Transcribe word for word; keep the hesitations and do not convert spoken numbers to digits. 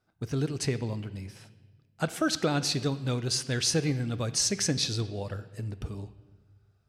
with a little table underneath. At first glance, you don't notice they're sitting in about six inches of water in the pool.